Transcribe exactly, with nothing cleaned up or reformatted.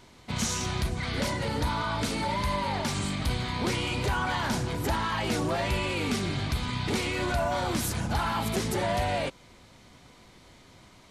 Living on the edge, we gonna fly away, heroes of the day.